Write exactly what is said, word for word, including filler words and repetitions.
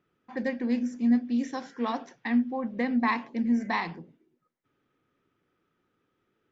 the twigs in a piece of cloth and put them back in his bag.